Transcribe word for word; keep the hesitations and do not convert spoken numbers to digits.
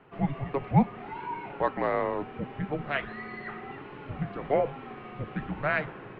Quân của Tam Phước hoặc là Cục Viễn Thông Thành, Cục Viễn Trà Bom, Cục Tỉnh Đồng Nai